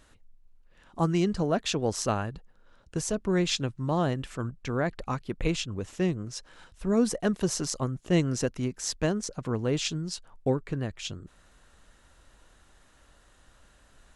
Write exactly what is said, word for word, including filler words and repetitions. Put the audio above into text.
On the intellectual side, the separation of mind from direct occupation with things throws emphasis on things at the expense of relations or connection.